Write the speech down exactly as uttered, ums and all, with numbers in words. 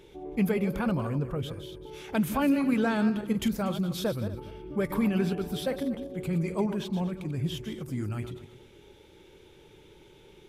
invading Panama in the process. And finally we land in two thousand seven, where Queen Elizabeth the Second became the oldest monarch in the history of the United Kingdom.